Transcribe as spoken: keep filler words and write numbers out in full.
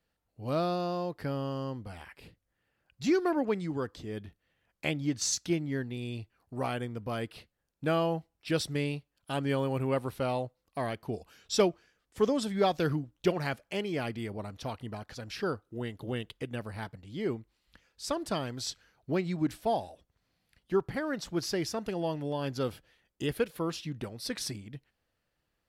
Welcome back. Do you remember when you were a kid and you'd skin your knee riding the bike? No, just me. I'm the only one who ever fell. All right, cool. So for those of you out there who don't have any idea what I'm talking about, because I'm sure, wink, wink, it never happened to you, sometimes when you would fall, your parents would say something along the lines of, if at first you don't succeed,